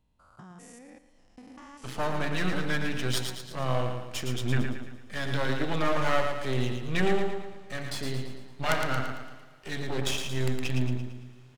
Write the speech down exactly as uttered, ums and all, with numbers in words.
the file menu, and then you just uh, choose New. And uh, you will now have a new empty mind map in which you can